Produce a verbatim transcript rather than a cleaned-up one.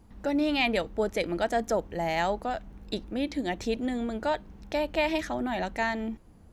ก็นี่ไงเดี๋ยวโปรเจกต์มันก็จะจบแล้วก็อีกไม่ถึงอาทิตย์นึงมึงก็แก้แก้ให้เขาหน่อยแล้วกัน